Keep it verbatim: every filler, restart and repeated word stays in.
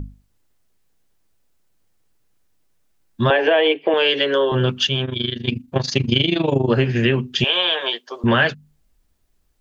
Mas aí com ele no, no time, ele conseguiu reviver o time e tudo mais.